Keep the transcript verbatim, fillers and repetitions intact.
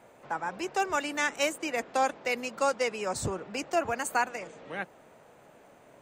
Víctor Molina es director técnico de Biosur. Víctor, buenas tardes. Buenas